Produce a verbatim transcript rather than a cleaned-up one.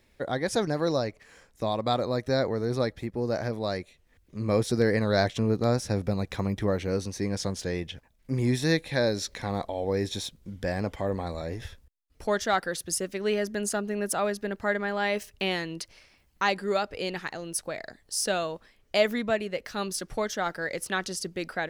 I guess I've never like thought about it like that, where there's like people that have like most of their interaction with us have been like coming to our shows and seeing us on stage. Music has kind of always just been a part of my life. Porch Rocker specifically has been something that's always been a part of my life, and I grew up in Highland Square, so everybody that comes to Porch Rocker, it's not just a big crowd